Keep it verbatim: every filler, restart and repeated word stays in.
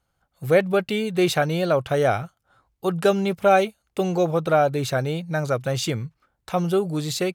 वेदवती दैसानि लावथाइया उद्गमनिफ्राय तुंगभद्रा दैसानि नांजाबनायसिम थामजौ गुजिसे